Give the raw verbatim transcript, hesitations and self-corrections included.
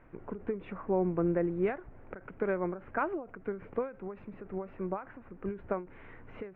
крутым чехлом бандольер, про который я вам рассказывала, который стоит восемьдесят восемь баксов, и плюс там все